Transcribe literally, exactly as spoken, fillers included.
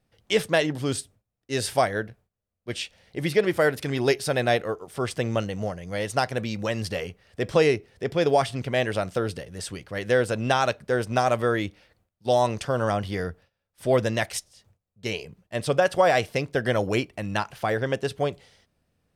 if Matt Eberflus is fired, which if he's going to be fired, it's going to be late Sunday night or first thing Monday morning, right? It's not going to be Wednesday. They play they play the Washington Commanders on Thursday this week, right? There's a not a there's not a very long turnaround here for the next game. And so that's why I think they're going to wait and not fire him at this point.